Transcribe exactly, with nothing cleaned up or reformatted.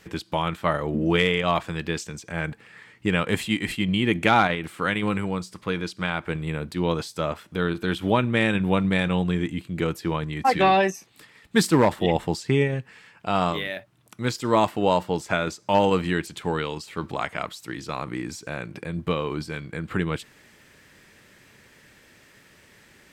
this bonfire way off in the distance. And you know, if you if you need a guide for anyone who wants to play this map and, you know, do all this stuff, there's there's one man and one man only that you can go to on YouTube. Hi guys, Mister Raffle Waffles here. Um, yeah, Mister Raffle Waffles has all of your tutorials for Black Ops three zombies and and bows and and pretty much